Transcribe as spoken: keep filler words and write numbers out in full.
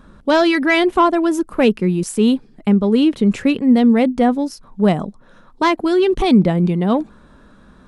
Well, your grandfather was a Quaker, you see, and believed in treating them red devils well, like William Penn done, you know.